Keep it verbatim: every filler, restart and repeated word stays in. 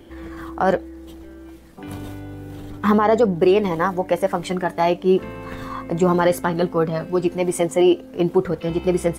और हमारा जो ब्रेन है ना वो कैसे फंक्शन करता है कि जो हमारा स्पाइनल कॉर्ड है वो जितने भी सेंसरी इनपुट होते हैं, जितने भी सेंस